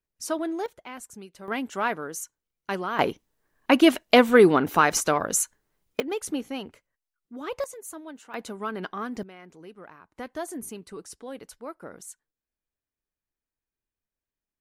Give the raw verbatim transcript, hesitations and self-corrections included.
So when Lyft asks me to rank drivers, I lie. I give everyone five stars. It makes me think, why doesn't someone try to run an on-demand labor app that doesn't seem to exploit its workers?